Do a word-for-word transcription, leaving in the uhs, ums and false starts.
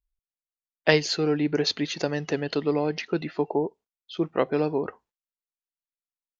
È il solo libro esplicitamente metodologico di Foucault sul proprio lavoro.